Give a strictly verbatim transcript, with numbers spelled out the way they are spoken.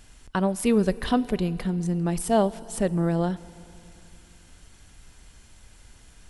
I don't see where the comforting comes in myself, said Marilla.